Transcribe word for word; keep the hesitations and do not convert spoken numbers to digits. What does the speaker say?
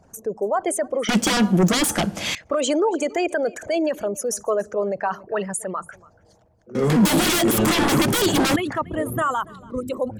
Спілкуватися про життя, будь ласка. Про жінок, дітей та натхнення французького електронника. Ольга Семак. Доволі скромний готель і маленька прес-зала. Протягом